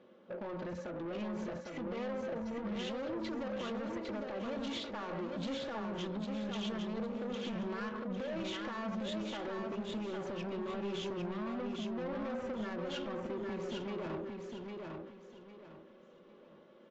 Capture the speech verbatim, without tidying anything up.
contra essa doença se deram urgentes após a Secretaria de Estado de Saúde do Rio de Janeiro confirmar dois casos de sarampo em crianças menores de um ano não vacinadas contra o vírus viral.